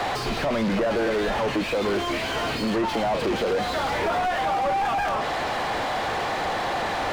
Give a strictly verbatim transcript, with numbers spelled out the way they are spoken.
coming together to help each other and reaching out to each other.